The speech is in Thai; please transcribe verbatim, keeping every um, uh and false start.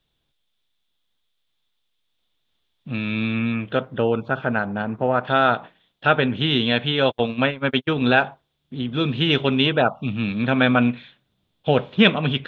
อืมก็โดนซะขนาดนั้นเพราะว่าถ้าถ้าเป็นพี่ไงพี่ก็คงไม่ไม่ไปยุ่งแล้วอีรุ่นพี่คนนี้แบบอือหือทำไมมันโหดเหี้ยมอำมหิต